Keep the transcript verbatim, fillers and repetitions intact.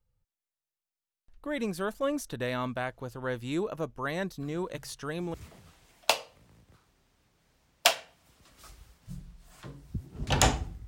Greetings, Earthlings. Today I'm back with a review of a brand new, extremely...